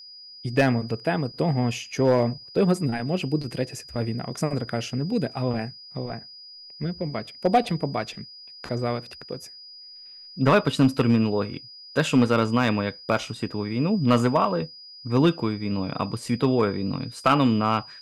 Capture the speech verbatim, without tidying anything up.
йдемо до теми того, що, хто його знає, може буде третя світова війна. Олександра каже, що не буде, але, але, ми побачимо. Побачимо, побачимо, як казали в Тіктоці. Давай почнемо з термінології. Те, що ми зараз знаємо як Першу світову війну, називали Великою війною або Світовою війною станом на